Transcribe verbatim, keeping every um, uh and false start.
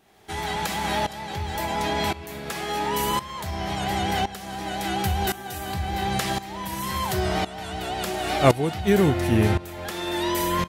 А вот и руки.